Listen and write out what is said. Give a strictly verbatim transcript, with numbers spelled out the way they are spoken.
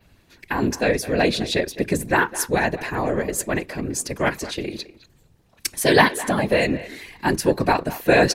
and those relationships, because that's where the power is when it comes to gratitude. So let's dive in and talk about the first